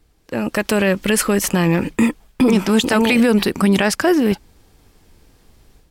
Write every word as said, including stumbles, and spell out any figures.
которое происходит с нами. Нет, вы же так ребенку не рассказываете?